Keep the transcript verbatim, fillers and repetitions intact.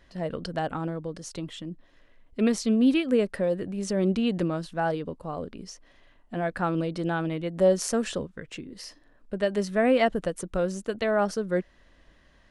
entitled to that honorable distinction, it must immediately occur that these are indeed the most valuable qualities, and are commonly denominated the social virtues, but that this very epithet supposes that there are also virtues